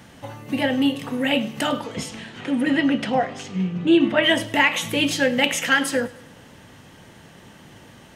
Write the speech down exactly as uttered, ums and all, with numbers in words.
We gotta meet Greg Douglas, the rhythm guitarist. Mm-hmm. He invited us backstage to their next concert.